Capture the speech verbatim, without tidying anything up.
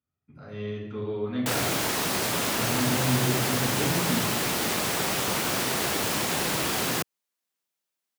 あ、えっと、なんか、うーん、なんか、ご自身